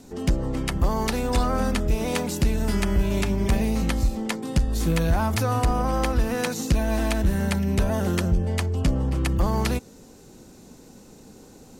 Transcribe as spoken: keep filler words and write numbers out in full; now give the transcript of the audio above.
Only one thing still remains. So after all is said and done, only